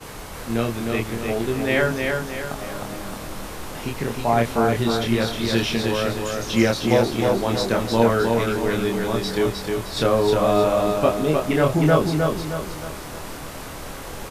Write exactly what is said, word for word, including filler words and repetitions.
know that they can hold him there. He could apply for his G S position or G S low, you know, one step lower anywhere that he wants to. So, uh, but you know, who knows? Who knows?